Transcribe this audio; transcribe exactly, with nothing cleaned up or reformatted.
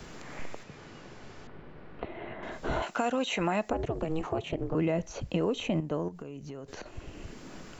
Короче, моя подруга не хочет гулять и очень долго идет.